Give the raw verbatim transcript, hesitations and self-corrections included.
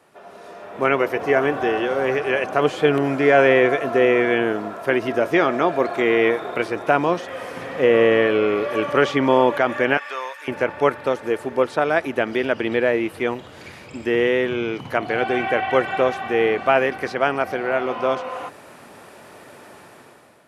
Bueno, pues efectivamente, yo, eh, estamos en un día de, de felicitación, ¿no? Porque presentamos el, el próximo campeonato Interpuertos de Fútbol Sala y también la primera edición del campeonato de Interpuertos de pádel, que se van a celebrar los dos